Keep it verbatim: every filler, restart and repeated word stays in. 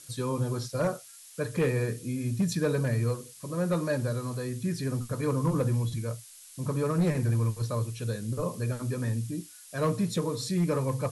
questa, perché i tizi delle major fondamentalmente erano dei tizi che non capivano nulla di musica, non capivano niente di quello che stava succedendo, dei cambiamenti. Era un tizio col sigaro, col